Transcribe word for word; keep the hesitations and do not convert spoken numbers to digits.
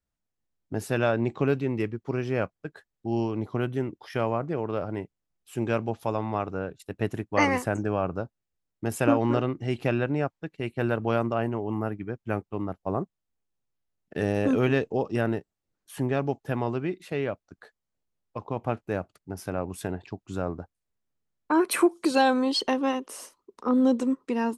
Mesela Nickelodeon diye bir proje yaptık. Bu Nickelodeon kuşağı vardı ya, orada hani Sünger Bob falan vardı. İşte Patrick vardı, Evet. Sandy vardı. Hı Mesela hı. onların heykellerini yaptık. Heykeller boyandı aynı onlar gibi. Planktonlar falan. Ee, Hı hı. öyle o yani Sünger Bob temalı bir şey yaptık. Aquapark'ta yaptık mesela bu sene. Çok güzeldi. Aa, çok güzelmiş. Evet. Anladım biraz